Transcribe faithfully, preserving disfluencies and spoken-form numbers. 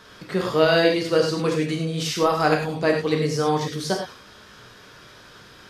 Écureuils, les oiseaux, moi je veux des nichoirs à la campagne pour les mésanges et tout ça.